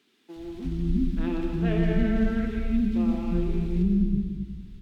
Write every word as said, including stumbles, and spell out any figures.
And there